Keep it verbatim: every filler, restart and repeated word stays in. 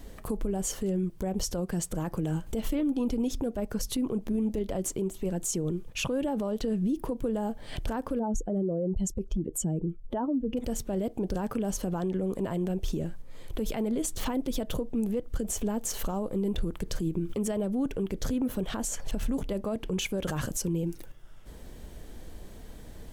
Coppolas Film Bram Stokers Dracula. Der Film diente nicht nur bei Kostüm und Bühnenbild als Inspiration. Schröder wollte, wie Coppola, Dracula aus einer neuen Perspektive zeigen. Darum beginnt das Ballett mit Draculas Verwandlung in einen Vampir. Durch eine List feindlicher Truppen wird Prinz Vlads Frau in den Tod getrieben. In seiner Wut und getrieben von Hass verflucht er Gott und schwört Rache zu nehmen.